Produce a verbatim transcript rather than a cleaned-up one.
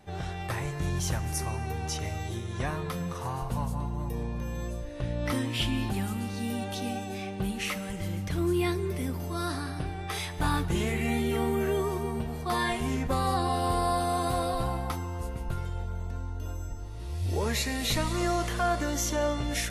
待你像从前一样好。可是有一天你说了同样的话，把别人拥入怀抱。我身上有他的香水，